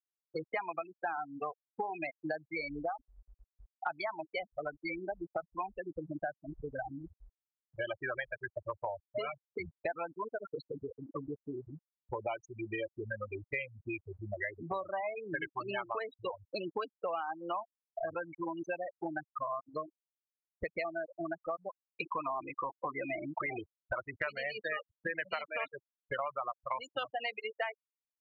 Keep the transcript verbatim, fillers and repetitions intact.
e stiamo valutando come l'azienda, abbiamo chiesto all'azienda di far fronte e di presentarsi a un programma. Relativamente a questa proposta? Sì, sì, per raggiungere questo obiettivo. Può darci l'idea più o meno dei tempi? Così magari vorrei in questo, in questo anno raggiungere un accordo, perché è un, un accordo economico ovviamente. Quindi praticamente se ne parlerete però dalla prossima. Di sostenibilità